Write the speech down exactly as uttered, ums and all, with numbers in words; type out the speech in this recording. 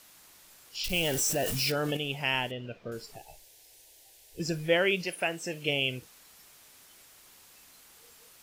chance that Germany had in the first half. It was a very defensive game.